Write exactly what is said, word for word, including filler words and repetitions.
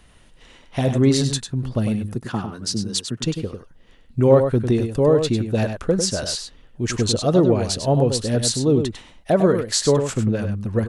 had reason to complain of the commons in this particular, nor could the authority of that princess, which was otherwise almost absolute, ever extort from them the